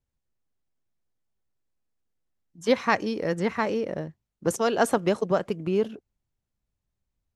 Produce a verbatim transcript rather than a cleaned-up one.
دي حقيقة، دي حقيقة. بس هو للأسف بياخد وقت كبير.